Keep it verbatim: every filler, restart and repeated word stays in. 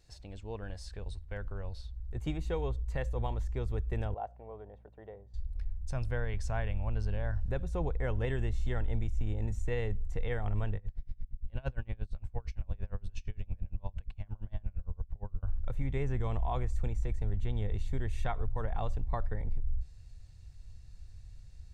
testing his wilderness skills with Bear Grylls. The T V show will test Obama's skills within the Alaskan wilderness for three days. Sounds very exciting. When does it air? The episode will air later this year on N B C, and is said to air on a Monday. In other news, unfortunately, there was a shooting that involved a cameraman and a reporter. A few days ago, on August twenty-sixth in Virginia, a shooter shot reporter Allison Parker and